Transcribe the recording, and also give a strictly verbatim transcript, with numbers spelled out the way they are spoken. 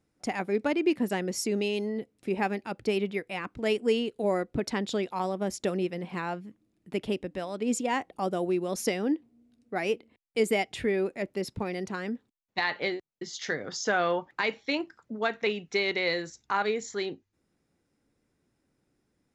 to everybody, because I'm assuming if you haven't updated your app lately, or potentially all of us don't even have the capabilities yet, although we will soon, right? Is that true at this point in time? That is true. So I think what they did is obviously